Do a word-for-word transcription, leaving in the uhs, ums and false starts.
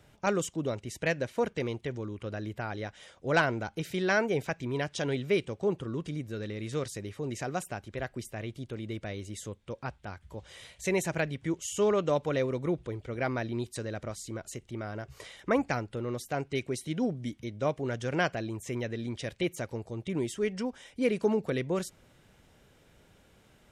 allo scudo antispread fortemente voluto dall'Italia. Olanda e Finlandia infatti minacciano il veto contro l'utilizzo delle risorse dei fondi salva stati per acquistare i titoli dei paesi sotto attacco. Se ne saprà di più solo dopo l'Eurogruppo, in programma all'inizio della prossima settimana. Ma intanto, nonostante questi dubbi e dopo una giornata all'insegna dell'incertezza con continui su e giù, ieri comunque le borse